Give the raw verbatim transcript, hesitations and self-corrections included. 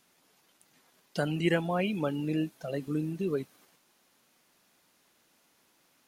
தந்திரமாய் மண்ணில் தலைகுனிந்து வைத்தாள்.